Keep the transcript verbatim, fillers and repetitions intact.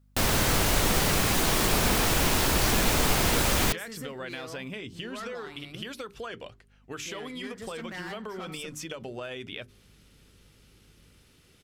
Jacksonville right now saying, hey, here's their lying. here's their playbook. We're showing yeah, you the playbook. You remember when the N C double A, the